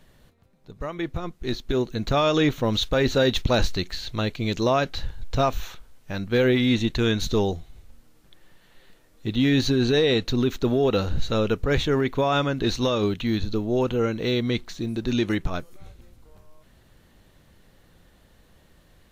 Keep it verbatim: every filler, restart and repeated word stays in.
The Brumby pump is built entirely from space-age plastics, making it light, tough and very easy to install. It uses air to lift the water, so the pressure requirement is low due to the water and air mix in the delivery pipe.